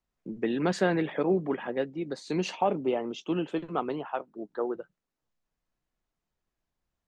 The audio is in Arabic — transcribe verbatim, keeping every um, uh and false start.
بالمثلا الحروب والحاجات دي، بس مش حرب يعني، مش طول الفيلم عمالين يحاربوا والجو ده.